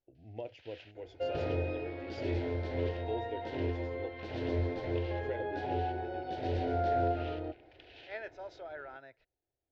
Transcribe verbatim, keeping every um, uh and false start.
much, much more successful when they were in D C. Both their careers just looked incredibly good. And it's also ironic